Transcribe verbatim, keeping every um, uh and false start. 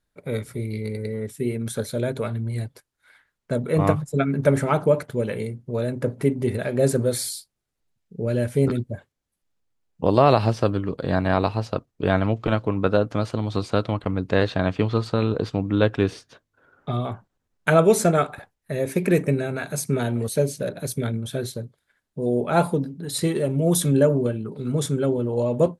آه، في في مسلسلات وانميات. طب انت اه. مثلا انت مش معاك وقت ولا ايه، ولا انت بتدي اجازة بس، ولا فين انت؟ والله على حسب ال... يعني على حسب، يعني ممكن اكون بدأت مثلا مسلسلات وما كملتهاش. يعني في مسلسل اسمه بلاك ليست. اه. انا بص انا آه، فكرة ان انا اسمع المسلسل اسمع المسلسل واخد سي- الموسم الاول الموسم الاول